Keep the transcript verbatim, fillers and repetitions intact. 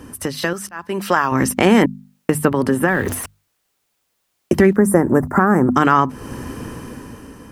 to show-stopping flowers and irresistible desserts. three percent with Prime on all